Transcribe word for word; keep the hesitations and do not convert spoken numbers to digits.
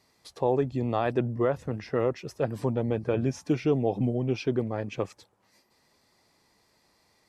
Apostolic United Brethren Church ist eine fundamentalistische mormonische Gemeinschaft.